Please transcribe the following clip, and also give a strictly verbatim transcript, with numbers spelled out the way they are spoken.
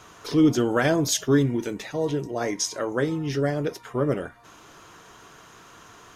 includes a round screen with intelligent lights arranged around its perimeter.